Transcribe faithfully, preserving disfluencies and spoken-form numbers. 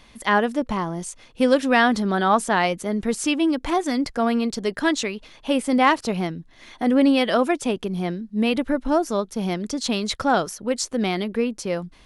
Out of the palace, he looked round him on all sides, and perceiving a peasant going into the country, hastened after him, and when he had overtaken him, made a proposal to him to change clothes, which the man agreed to.